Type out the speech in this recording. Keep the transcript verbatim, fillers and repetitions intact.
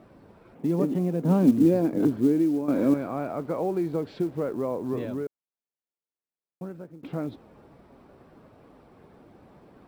You're watching it at home? Yeah, it was really wide. I mean, I, I got all these like Super eight rail. Yeah. I wonder if they can trans...